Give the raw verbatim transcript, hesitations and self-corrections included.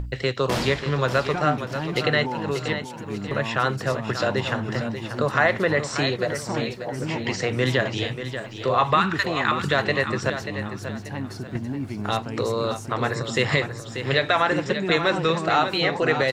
थे तो रोजिएट में मजा तो था, लेकिन आई थिंक रोजिएट थोड़ा शांत है और कुछ ज्यादा शांत है। तो हाइट में लेट्स सी अगर अपॉर्चुनिटी सही मिल जाती है तो आप बात करिए। आप तो जाते रहते सर, आप तो हमारे सबसे मुझे लगता है हमारे सबसे फेमस दोस्त आप ही हैं पूरे बैच